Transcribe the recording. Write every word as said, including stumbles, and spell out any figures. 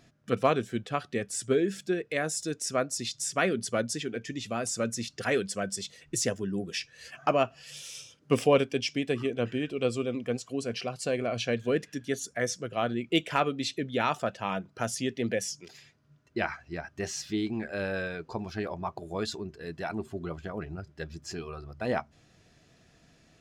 was war das für ein Tag? Der zwölfter erster zweitausendzweiundzwanzig und natürlich war es zwanzig dreiundzwanzig. Ist ja wohl logisch. Aber bevor das dann später hier in der Bild oder so dann ganz groß als Schlagzeile erscheint, wollte ich das jetzt erstmal gerade legen. Ich habe mich im Jahr vertan. Passiert dem Besten. Ja, ja, deswegen äh, kommen wahrscheinlich auch Marco Reus und äh, der andere Vogel, wahrscheinlich auch nicht, ne? Der Witzel oder so. Naja.